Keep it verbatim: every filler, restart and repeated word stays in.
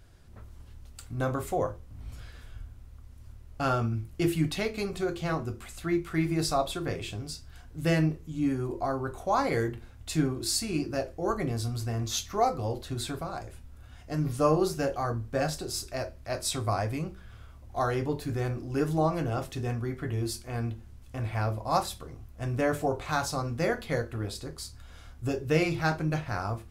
Number four, um, if you take into account the three previous observations, then you are required to see that organisms then struggle to survive. And those that are best at, at, at surviving are able to then live long enough to then reproduce and, and have offspring, and therefore pass on their characteristics that they happen to have